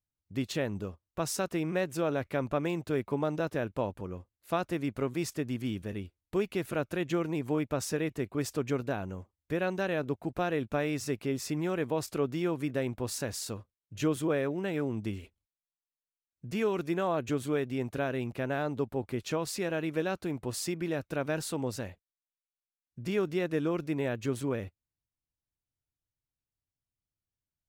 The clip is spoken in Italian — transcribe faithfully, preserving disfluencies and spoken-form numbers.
dicendo: «Passate in mezzo all'accampamento e comandate al popolo, fatevi provviste di viveri, poiché fra tre giorni voi passerete questo Giordano, per andare ad occupare il paese che il Signore vostro Dio vi dà in possesso». Giosuè uno e undici. Dio ordinò a Giosuè di entrare in Canaan dopo che ciò si era rivelato impossibile attraverso Mosè. Dio diede l'ordine a Giosuè: